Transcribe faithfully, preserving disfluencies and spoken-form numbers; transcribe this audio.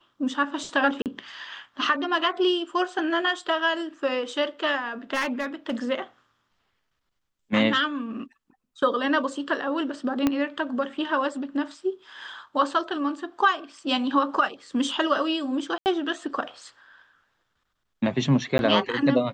مش عارفة اشتغل فين، لحد ما جات لي فرصة ان انا اشتغل في شركة بتاعة بيع بالتجزئة. اي ماشي. نعم، شغلانة بسيطة الاول، بس بعدين قدرت اكبر فيها واثبت نفسي. وصلت المنصب كويس، يعني هو كويس، مش حلو قوي ومش وحش، بس كويس. مفيش مشكلة، هو يعني كده انا كده.